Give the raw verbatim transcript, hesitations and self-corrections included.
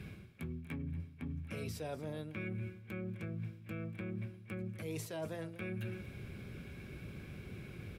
A seven, A seven,